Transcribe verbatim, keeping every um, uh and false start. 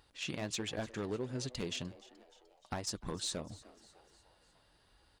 She answers after a little hesitation, "I suppose so."